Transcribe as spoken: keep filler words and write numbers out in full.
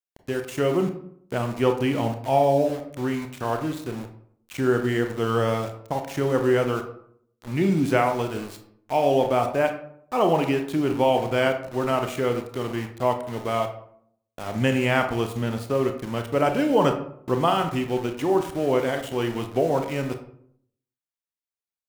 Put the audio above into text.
Derek Chauvin, found guilty on all three charges, and sure every other uh, talk show, every other news outlet is all about that. I don't want to get too involved with that. We're not a show that's going to be talking about uh, Minneapolis, Minnesota too much, but I do want to remind people that George Floyd actually was born in the